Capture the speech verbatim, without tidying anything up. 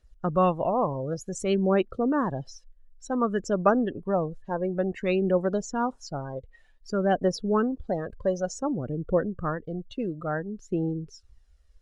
Above all is the same white clematis, some of its abundant growth having been trained over the south side, so that this one plant plays a somewhat important part in two garden scenes.